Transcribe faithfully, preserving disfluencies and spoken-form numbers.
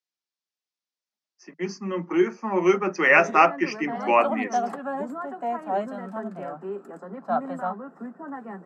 Sie müssen nun prüfen, worüber zuerst abgestimmt worden ist.